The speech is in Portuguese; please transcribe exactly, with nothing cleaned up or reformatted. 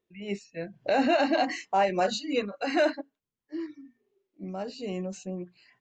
Delícia. Ah, imagino, imagino, sim.